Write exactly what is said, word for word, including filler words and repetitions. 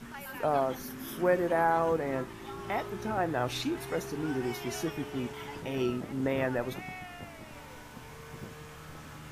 uh, sweat it out. And at the time, now, she expressed to me that it was specifically a man that was